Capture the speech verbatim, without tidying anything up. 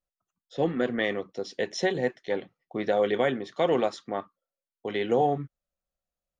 Sommer meenutas, et sel hetkel, kui ta oli valmis karu laskma, oli loom